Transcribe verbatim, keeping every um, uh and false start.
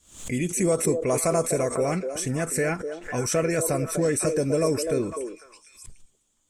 Iritzi batzuk plazaratzerakoan, sinatzea, ausardia zantzua izaten dela uste dut.